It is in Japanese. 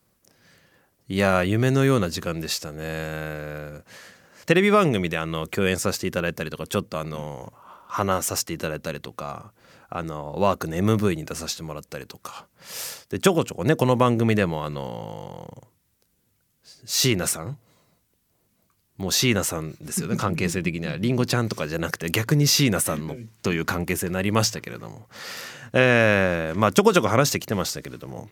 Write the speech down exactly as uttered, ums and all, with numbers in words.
いや夢のような時間でしたね。テレビ番組であの共演させていただいたりとか、ちょっとあの話させていただいたりとか、あのワークの エムブイ に出させてもらったりとかで、ちょこちょこねこの番組でもあの椎名さん、もう椎名さんですよね関係性的にはりんごちゃんとかじゃなくて逆に椎名さんのという関係性になりましたけれども、えー、まあちょこちょこ話してきてましたけれども、